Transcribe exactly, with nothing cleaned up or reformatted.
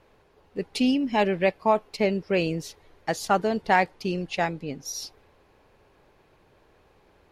The team had a record ten reigns as Southern Tag Team Champions.